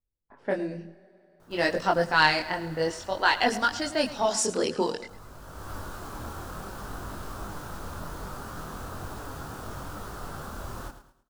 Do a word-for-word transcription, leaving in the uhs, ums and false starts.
from, you know, the public eye and the spotlight as much as they possibly could.